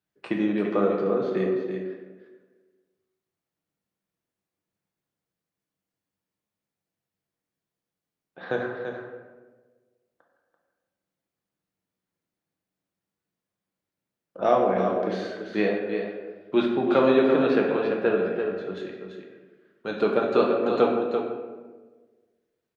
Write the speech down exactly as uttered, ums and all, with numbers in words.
Equilibrio para todos, sí, sí. Ah, bueno, pues bien, bien. Busco un camello que no sea con internet, eso sí. Me toca, to- me toca,